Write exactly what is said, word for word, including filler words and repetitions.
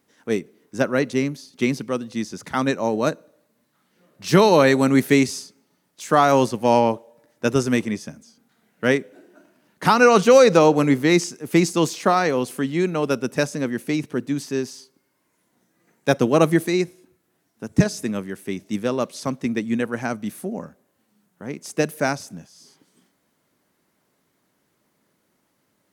Wait, is that right, James? James, the brother of Jesus, count it all what? Joy when we face trials of all. That doesn't make any sense, right? Count it all joy, though, when we face, face those trials, for you know that the testing of your faith produces, that the what of your faith? The testing of your faith develops something that you never have before, right? Steadfastness.